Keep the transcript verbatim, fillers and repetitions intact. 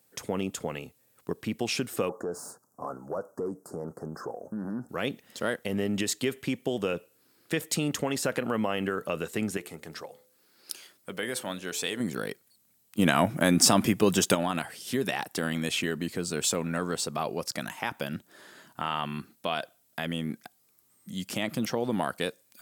twenty twenty, where people should focus on what they can control, mm-hmm. right? That's right. And then just give people the fifteen, twenty second reminder of the things they can control. The biggest one's your savings rate, you know, and some people just don't want to hear that during this year because they're so nervous about what's going to happen. Um, but I mean, you can't control the market.